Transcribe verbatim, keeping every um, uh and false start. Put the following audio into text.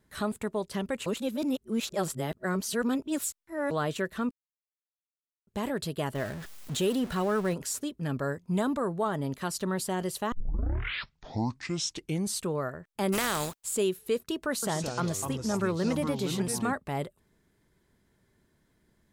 Comfortable temperatures even else that arm sermon meals Elijah come better together. J D Power ranks Sleep Number number one in customer satisfaction. Purchased in store. And now, save fifty percent on the Sleep Number limited edition smart bed